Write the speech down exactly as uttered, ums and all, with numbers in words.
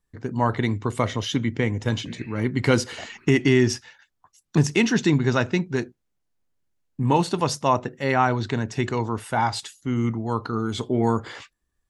that marketing professionals should be paying attention to, right? Because it is, it's interesting because I think that most of us thought that A I was going to take over fast food workers or